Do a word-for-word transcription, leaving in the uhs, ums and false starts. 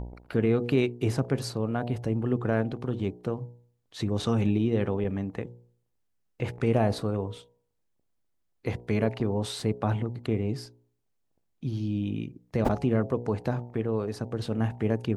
Creo que esa persona que está involucrada en tu proyecto, si vos sos el líder, obviamente, espera eso de vos. Espera que vos sepas lo que querés y te va a tirar propuestas, pero esa persona espera que